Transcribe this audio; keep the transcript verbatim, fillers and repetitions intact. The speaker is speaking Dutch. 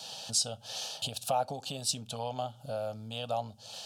Mensen geeft vaak ook geen symptomen, uh, meer dan